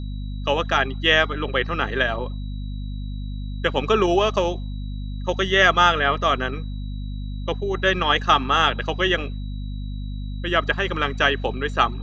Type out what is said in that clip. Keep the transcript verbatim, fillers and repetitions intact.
เขาอาการแย่ไปลงไปเท่าไหนแล้วแต่ผมก็รู้ว่าเขาเขาก็แย่มากแล้วตอนนั้นเขาพูดได้น้อยคำมากแต่เขาก็ยังพยายามจะให้กำลังใจผมด้วยซ้ำ